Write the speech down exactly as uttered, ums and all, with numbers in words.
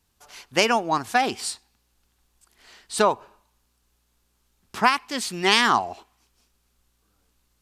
they don't want to face. So practice now